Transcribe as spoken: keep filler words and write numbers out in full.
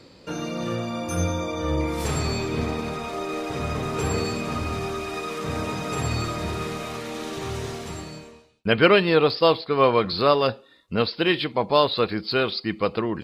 На перроне Ярославского вокзала навстречу попался офицерский патруль.